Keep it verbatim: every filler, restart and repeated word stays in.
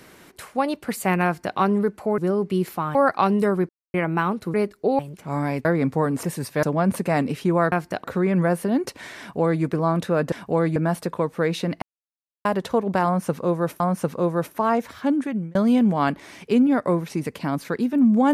twenty percent of the unreported will be fined or underreported amount to it or all right, very important. This is very, so once again, if you are of the Korean resident or you belong to a or domestic corporation had a total balance of over balance of over five hundred million won in your overseas accounts for even one